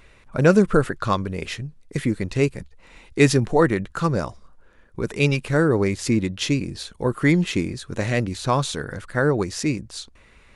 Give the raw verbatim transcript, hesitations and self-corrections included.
Another perfect combination, if you can take it, is imported Kümmel, with any caraway seeded cheese, or cream cheese with a handy saucer of caraway seeds.